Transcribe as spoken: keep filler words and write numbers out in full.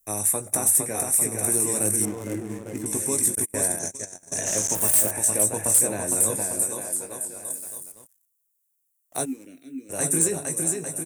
Ah, fantastica, che non vedo l'ora di, di sottoporti perché è un po' pazzesca, è un po' pazzerella, no? Allora, allora, hai presente, hai presente, hai presente?